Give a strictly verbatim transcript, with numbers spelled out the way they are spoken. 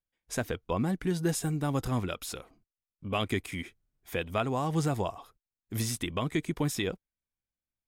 Ça fait pas mal plus de scènes dans votre enveloppe, ça. Banque Q. Faites valoir vos avoirs. Visitez banque q point c a.